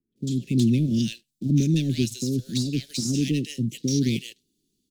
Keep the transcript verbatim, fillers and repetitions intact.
And from there on, I memorized this verse, and I just cited it and prayed it